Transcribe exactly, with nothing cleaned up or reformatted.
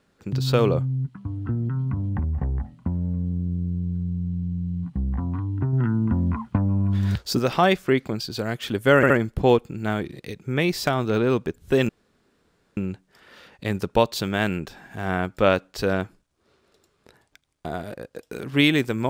and the solo. So the high frequencies are actually very, very important. Now, it may sound a little bit thin in the bottom end, uh, but uh, uh, really the